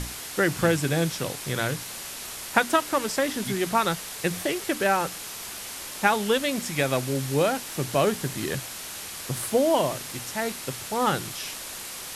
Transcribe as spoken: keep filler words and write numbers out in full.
very presidential, you know. Have tough conversations with your partner and think about how living together will work for both of you before you take the plunge.